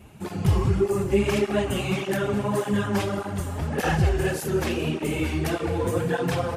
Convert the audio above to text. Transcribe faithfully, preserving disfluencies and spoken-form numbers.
गुरुदेवने नमो नमः, राजेंद्र सुरीने नमो नमः,